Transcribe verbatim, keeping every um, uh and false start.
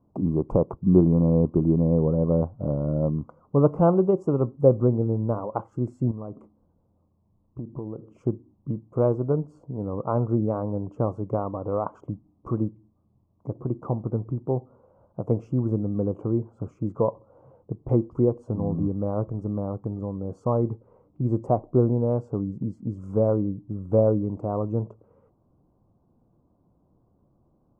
he's a tech millionaire, billionaire, whatever. Um, well, the candidates that are, they're bringing in now actually seem like people that should be presidents. You know, Andrew Yang and Chelsea Gabbard are actually pretty, they're pretty competent people. I think she was in the military, so she's got the patriots and all the Americans, Americans on their side. He's a tech billionaire, so he's he's, he's very, very intelligent.